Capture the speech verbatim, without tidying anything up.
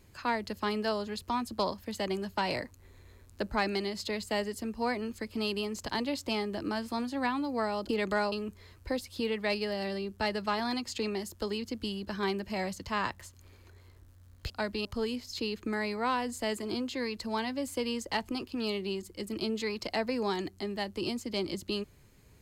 hard to find those responsible for setting the fire. The Prime Minister says it's important for Canadians to understand that Muslims around the world, Peterborough, are being persecuted regularly by the violent extremists believed to be behind the Paris attacks. Our Police Chief Murray Rod says an injury to one of his city's ethnic communities is an injury to everyone and that the incident is being